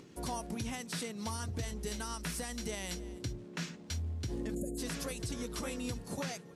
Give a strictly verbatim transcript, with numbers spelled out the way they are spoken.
Comprehension, mind bending, I'm sending infections straight to your cranium quick.